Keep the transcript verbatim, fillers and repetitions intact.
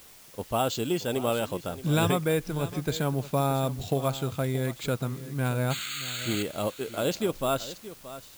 הופעה שלי שאני מארח אותה. למה בעצם רצית שהמופע הבכורה שלך יהיה כשאתה מארח? כי יש לי הופעה